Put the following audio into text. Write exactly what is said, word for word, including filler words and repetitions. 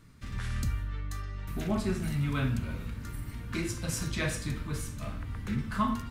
Well, what is an innuendo? It's a suggested whisper. You can't